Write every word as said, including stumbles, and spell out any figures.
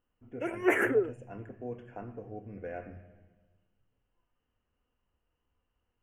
Durch ein verändertes Angebot kann behoben werden.